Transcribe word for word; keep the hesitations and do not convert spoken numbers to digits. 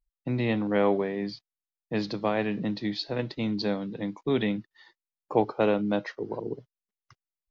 Indian Railways is divided into seventeen zones including Kolkata Metro Railway.